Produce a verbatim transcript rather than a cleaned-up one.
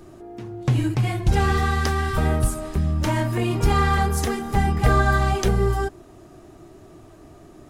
You can dance every dance with the guy who